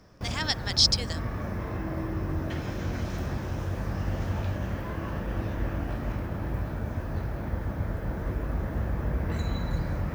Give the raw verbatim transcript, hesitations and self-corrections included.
They haven't much to them.